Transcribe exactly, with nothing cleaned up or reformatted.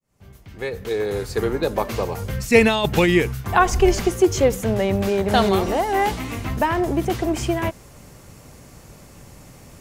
Ve e, sebebi de baklava. Sena Bayır. Aşk ilişkisi içerisindeyim diyelim. Tamam. Ve ben bir takım bir şeyler